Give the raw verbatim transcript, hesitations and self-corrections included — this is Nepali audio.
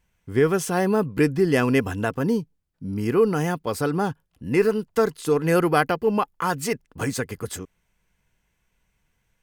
व्यवसायमा वृद्धि ल्याउने भन्दा पनि मेरो नयाँ पसलमा निरन्तर चोर्नेहरूबाट पो म आजित भइसकेको छु।